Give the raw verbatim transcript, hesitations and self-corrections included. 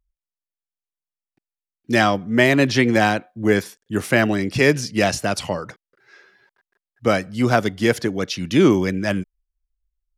Now, managing that with your family and kids, yes, that's hard. But you have a gift at what you do. And then